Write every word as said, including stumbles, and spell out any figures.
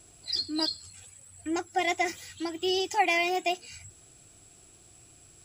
मग मग परत मग ती थोड्या वेळ येते.